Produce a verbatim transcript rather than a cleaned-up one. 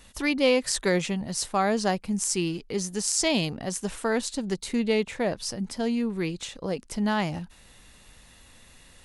Three-day excursion, as far as I can see, is the same as the first of the two-day trips until you reach Lake Tenaya.